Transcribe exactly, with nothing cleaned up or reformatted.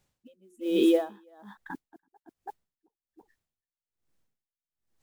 Ini sih, iya.